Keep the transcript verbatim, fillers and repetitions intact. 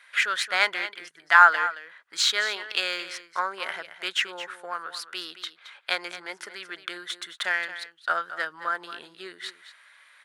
official standard is the dollar. The shilling is only a habitual form of speech and is mentally reduced to terms of the money in use.